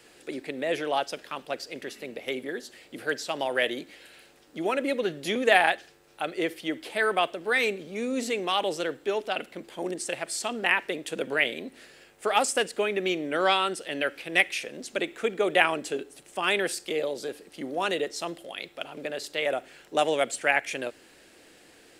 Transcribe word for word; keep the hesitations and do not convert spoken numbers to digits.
but you can measure lots of complex, interesting behaviors. You've heard some already. You want to be able to do that um, if you care about the brain using models that are built out of components that have some mapping to the brain. For us, that's going to mean neurons and their connections, but it could go down to finer scales if, if you wanted at some point, but I'm going to stay at a level of abstraction of